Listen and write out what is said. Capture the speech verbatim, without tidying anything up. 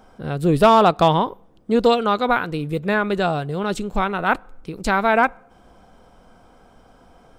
À, rủi ro là có. Như tôi nói các bạn thì Việt Nam bây giờ nếu nói chứng khoán là đắt thì cũng chả phải đắt.